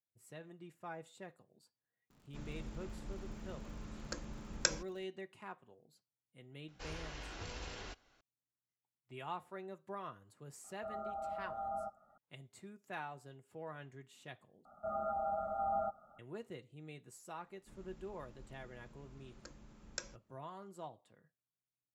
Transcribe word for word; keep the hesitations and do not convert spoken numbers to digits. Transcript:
seventy-five shekels. He made hooks for the pillars, overlaid their capitals, and made bands. The offering of bronze was seventy talents and two thousand four hundred shekels. And with it he made the sockets for the door of the tabernacle of meeting, the bronze altar,